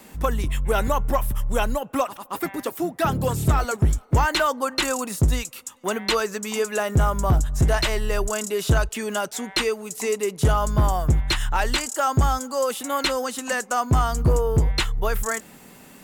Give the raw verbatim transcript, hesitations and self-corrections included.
Polly, we are not broth, we are not blood. I think put your full gang on salary. Why not go deal with the stick? When the boys they behave like Nama. See that L A when they shock you, now two K we take the jam on. I lick a mango, she don't know when she let her man go. Boyfriend